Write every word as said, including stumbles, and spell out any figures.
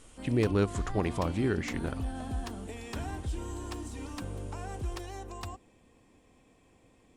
You may live for twenty-five years, you know.